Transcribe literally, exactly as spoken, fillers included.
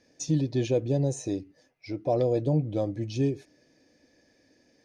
Celle-ci l'est déjà bien assez. Je parlerai donc d'un budget